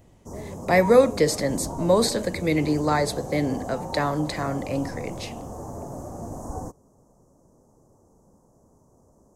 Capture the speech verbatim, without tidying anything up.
By road distance, most of the community lies within of downtown Anchorage.